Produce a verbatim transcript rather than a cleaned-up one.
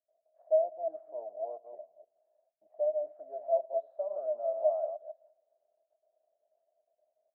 Thank you for working. We thank you for your help this summer in our lives.